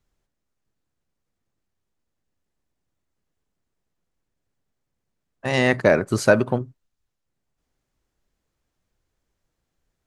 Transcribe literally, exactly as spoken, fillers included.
É, cara, tu sabe como.